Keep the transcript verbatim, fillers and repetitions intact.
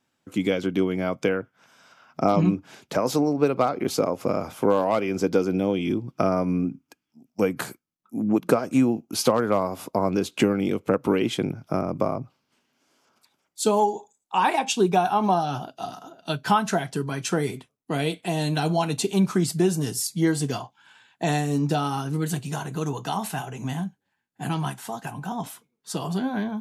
you guys are doing out there. Um, mm-hmm. Tell us a little bit about yourself uh, for our audience that doesn't know you. Um, like, what got you started off on this journey of preparation, uh, Bob? So I actually got, I'm a, a, a contractor by trade, right? And I wanted to increase business years ago. And uh, everybody's like, you got to go to a golf outing, man. And I'm like, fuck, I don't golf. So I was like, oh, yeah.